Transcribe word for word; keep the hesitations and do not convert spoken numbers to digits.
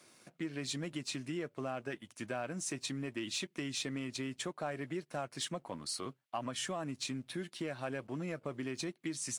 Bir rejime geçildiği yapılarda iktidarın seçimle değişip değişemeyeceği çok ayrı bir tartışma konusu, ama şu an için Türkiye hala bunu yapabilecek bir sistem